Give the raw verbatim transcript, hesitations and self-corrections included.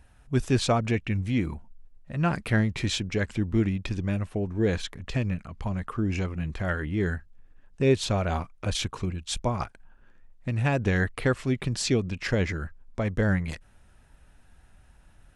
with this object in view, and not caring to subject their booty to the manifold risk attendant upon a cruise of an entire year, they had sought out a secluded spot, and had there carefully concealed the treasure by burying it.